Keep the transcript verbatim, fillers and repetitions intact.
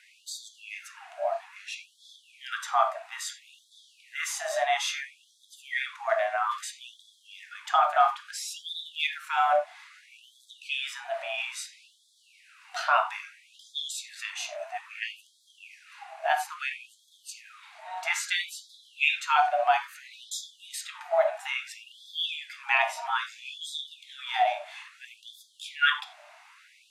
It's an important issue. I'm going to talk it this way. This is an issue. It's very important, and I'll explain to you. I'm talking off to the microphone. The P's and the B's. Pop in. This issue that we have. That's the way to distance. You talk to the microphone. It's the most important things that you can maximize use of your Yeti.